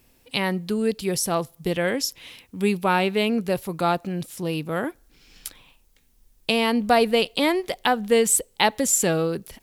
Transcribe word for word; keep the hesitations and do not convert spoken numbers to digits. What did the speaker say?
and do-it-yourself bitters, reviving the forgotten flavor. And by the end of this episode,